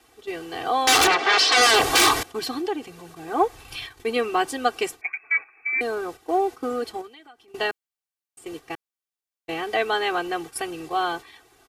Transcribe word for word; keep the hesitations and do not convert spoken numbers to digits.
주였나요? 벌써 한 달이 된 건가요? 왜냐면 마지막 게스트였고 그 전에가 김다영 있으니까 네, 한 달 만에 만난 목사님과